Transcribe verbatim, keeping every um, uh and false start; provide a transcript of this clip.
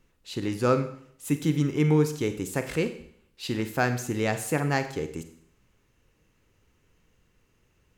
Chez les hommes, c'est Kevin Emos qui a été sacré. Chez les femmes, c'est Léa Serna qui a été